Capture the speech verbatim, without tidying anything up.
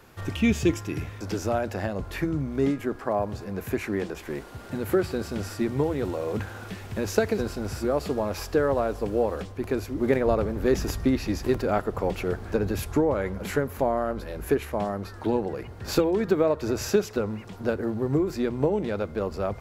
The Q sixty is designed to handle two major problems in the fishery industry. In the first instance, the ammonia load. In the second instance, we also want to sterilize the water because we're getting a lot of invasive species into aquaculture that are destroying shrimp farms and fish farms globally. So what we've developed is a system that removes the ammonia that builds up